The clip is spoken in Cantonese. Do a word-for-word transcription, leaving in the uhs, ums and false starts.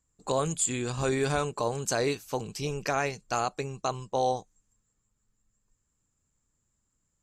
趕住去香港仔奉天街打乒乓波